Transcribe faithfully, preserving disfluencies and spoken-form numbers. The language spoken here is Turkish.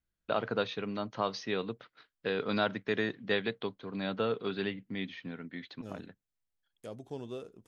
arkadaşlarımdan tavsiye alıp e, önerdikleri devlet doktoruna ya da özele gitmeyi düşünüyorum büyük Evet. ihtimalle. Ya bu konuda